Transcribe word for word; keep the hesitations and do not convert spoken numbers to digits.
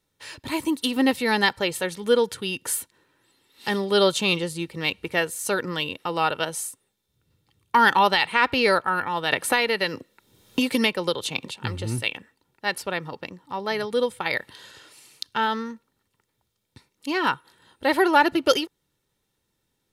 But I think even if you're in that place, there's little tweaks and little changes you can make, because certainly a lot of us aren't all that happy or aren't all that excited, and you can make a little change. I'm mm-hmm. just saying. That's what I'm hoping. I'll light a little fire. Um, yeah. But I've heard a lot of people, even